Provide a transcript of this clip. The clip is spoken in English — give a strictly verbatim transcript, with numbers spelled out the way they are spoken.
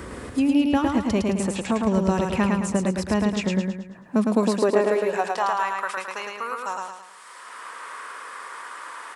You need not have taken such trouble about accounts and expenditure. Of course, whatever you have done, I perfectly approve of.